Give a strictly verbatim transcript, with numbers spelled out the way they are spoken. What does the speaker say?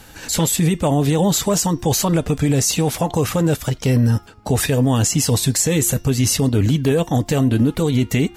sont suivis par environ soixante pour cent de la population francophone africaine, confirmant ainsi son succès et sa position de leader en termes de notoriété